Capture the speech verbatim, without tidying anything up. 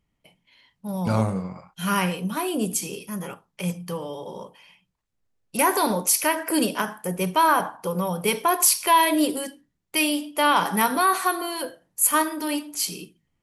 もあう、はい、毎日、なんだろう、えっと、宿の近くにあったデパートのデパ地下に売っていた生ハムサンドイッチ。